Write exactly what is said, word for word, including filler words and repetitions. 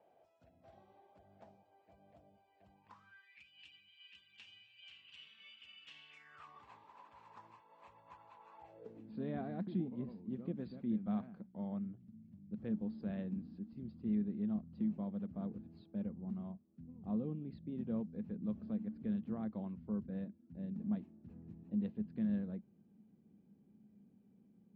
So yeah, actually, you, you've given us feedback on the Purple Sands. It seems to you that you're not too bothered about if it's sped up or not. I'll only speed it up if it looks like it's going to drag on for a bit, and it might, and if it's going to like